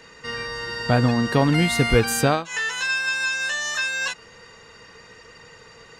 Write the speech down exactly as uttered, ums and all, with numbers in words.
Bah non, une cornemuse ça peut être ça.